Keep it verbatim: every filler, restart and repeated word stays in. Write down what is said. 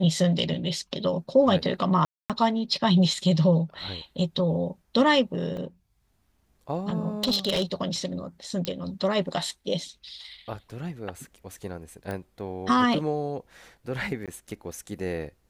に住んでるんですけど、郊はい。外というか、まあ、田舎に近いんですけど、はい。えっと、ドライブ、あの、景色がいいところに住むの、住んでるの、ドライブが好きです。あ、あ、ドライブが好き、お好きなんですね。えっと、はい。僕もドライブ結構好きで、